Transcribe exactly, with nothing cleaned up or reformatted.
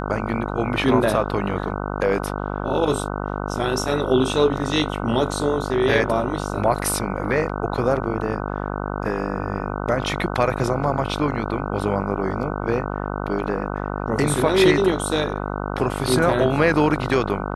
Ben günlük on beş on altı saat oynuyordum. Evet. Oo, sen sen oluşabilecek maksimum seviyeye evet, varmışsın. Maksimum ve o kadar böyle e, ben çünkü para kazanma amaçlı oynuyordum o zamanlar oyunu ve böyle en ufak şey yoksa profesyonel internet olmaya doğru gidiyordum.